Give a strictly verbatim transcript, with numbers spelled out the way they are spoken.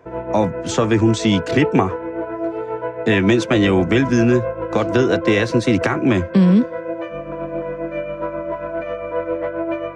og så vil hun sige, klip mig, øh, mens man jo velvidende godt ved, at det er sådan set i gang med. Mm.